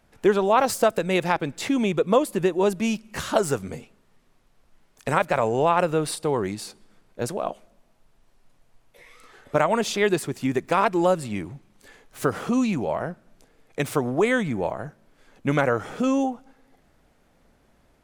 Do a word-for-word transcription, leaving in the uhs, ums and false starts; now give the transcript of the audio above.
There's a lot of stuff that may have happened to me, but most of it was because of me. And I've got a lot of those stories as well. But I want to share this with you, that God loves you for who you are and for where you are, no matter who